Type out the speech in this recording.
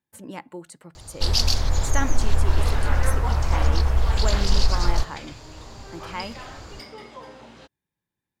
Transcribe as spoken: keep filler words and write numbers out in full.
hasn't yet bought a property, stamp duty is the tax that you pay when you buy a home. Okay?